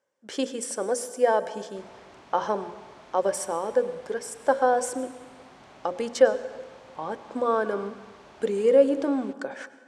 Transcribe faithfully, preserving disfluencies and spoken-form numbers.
भिः समस्याभिः अहम् अवसादग्रस्तः अस्मि, अपि च आत्मानं प्रेरयितुं कष्टम्।